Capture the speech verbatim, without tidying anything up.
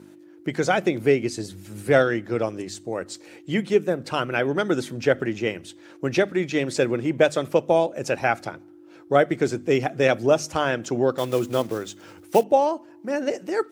because I think Vegas is very good on these sports. You give them time, and I remember this from Jeopardy James. When Jeopardy James said when he bets on football, it's at halftime, right? Because they, ha- they have less time to work on those numbers. Football, man, they, they're